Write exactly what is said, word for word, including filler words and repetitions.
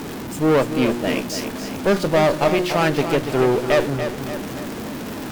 through a few things. First of all, I'll be trying to get through every,